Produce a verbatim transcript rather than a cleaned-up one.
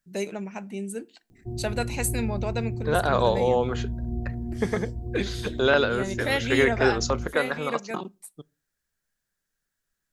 بتضايقوا لما حد ينزل؟ عشان بدأت احس ان الموضوع ده من كل لا هو اسكندرانية. هو مش لا لا، يعني بس يعني كفاية مش فكرة غيرة كده، بقى، بس هو الفكرة كفاية ان احنا غيرة اصلا بجد.